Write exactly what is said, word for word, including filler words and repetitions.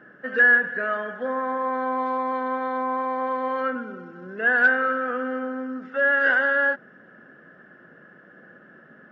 ضَالًّا